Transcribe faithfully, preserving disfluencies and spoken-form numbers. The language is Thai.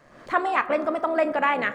ถ้าไม่อยากเล่นก็ไม่ต้องเล่นก็ได้นะ